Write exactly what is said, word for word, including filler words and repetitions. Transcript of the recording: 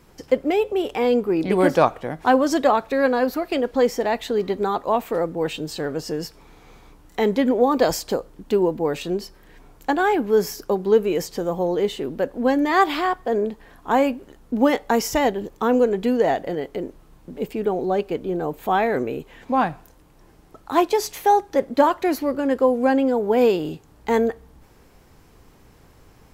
It made me angry. You were a doctor. I was a doctor, and I was working in a place that actually did not offer abortion services and didn't want us to do abortions. And I was oblivious to the whole issue. But when that happened, I went, I said, I'm going to do that. And, it, and if you don't like it, you know, fire me. Why? I just felt that doctors were going to go running away. And